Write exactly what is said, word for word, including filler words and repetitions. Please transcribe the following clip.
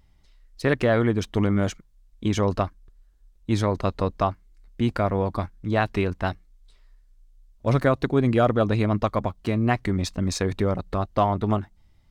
Selkeä ylitys tuli myös isolta, isolta tota, pikaruokajätiltä. Osake otti kuitenkin arviolta hieman takapakkien näkymistä, missä yhtiö odottaa taantuman